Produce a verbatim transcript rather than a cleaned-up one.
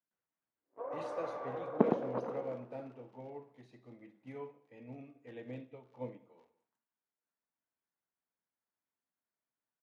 Estas películas mostraban tanto gore que se convirtió en un elemento cómico.